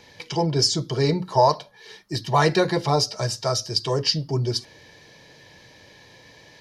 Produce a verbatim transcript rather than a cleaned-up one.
Spektrum des Supreme Court ist weiter gefasst als das des deutschen Bundes.